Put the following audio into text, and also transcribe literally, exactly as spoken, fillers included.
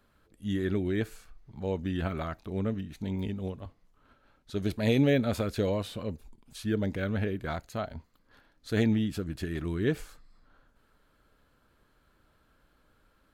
i L O F, hvor vi har lagt undervisningen ind under. Så hvis man henvender sig til os og siger, at man gerne vil have et jagttegn, så henviser vi til L O F.